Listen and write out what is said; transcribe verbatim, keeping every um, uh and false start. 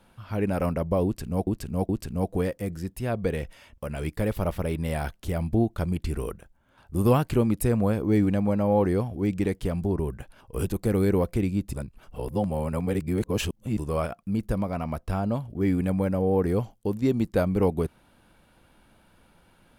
harĩ na roundabout no no no kuoya exit ya mbere ona wikare barabara-inĩ ya Kiambu Kamiti Road. Thutha wa kilomita ĩmwe wĩyune mwena wa ũrĩo wĩingĩre Kiambu Road ũhĩtũke rũĩ rwa Kirigiti ũthoma na ũmerĩgi wĩkosho thutha wa mita magana matano wĩyune mwena wa ũrĩo ũthiĩ mita mĩrongo